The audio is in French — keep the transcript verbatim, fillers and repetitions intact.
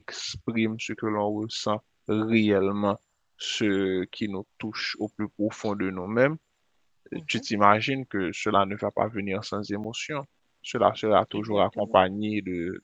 exprime ce que l'on ressent réellement, ce qui nous touche au plus profond de nous-mêmes, mm-hmm. tu t'imagines que cela ne va pas venir sans émotion. Cela sera toujours accompagné de,